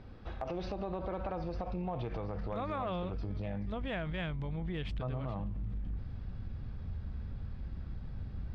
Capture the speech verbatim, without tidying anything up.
A to wiesz co, to dopiero teraz w ostatnim modzie to zaktualizowałem, no, no, tego co widziałem. No wiem, wiem, bo mówiłeś wtedy no, no, no. właśnie.